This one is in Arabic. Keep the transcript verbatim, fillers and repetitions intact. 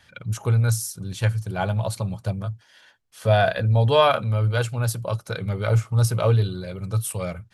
مش كل الناس اللي شافت العلامة أصلا مهتمة. فالموضوع ما بيبقاش مناسب أكتر، ما بيبقاش مناسب قوي للبراندات الصغيرة.